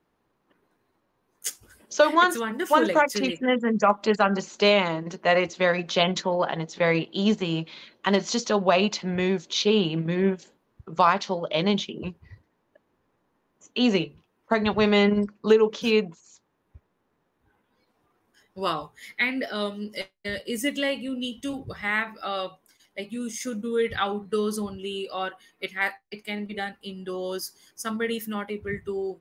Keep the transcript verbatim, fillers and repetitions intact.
So once, once practitioners and doctors understand that it's very gentle and it's very easy and it's just a way to move chi, move vital energy, it's easy. Pregnant women, little kids. Wow. And um, is it like you need to have, uh, like you should do it outdoors only, or it ha it can be done indoors? Somebody if not able to